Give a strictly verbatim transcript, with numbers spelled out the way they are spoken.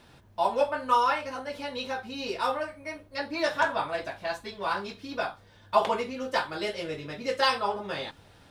อ๋องบมันน้อยก็ทำได้แค่นี้ครับพี่เอาแล้วงั้นพี่จะคาดหวังอะไรจากแคสติ้งวะงี้พี่แบบเอาคนที่พี่รู้จักมาเล่นเองเลยดีไหมพี่จะจ้างน้องทำไมอ่ะ